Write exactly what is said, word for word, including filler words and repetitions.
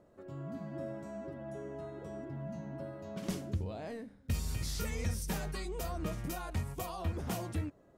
What? She is standing on the platform holding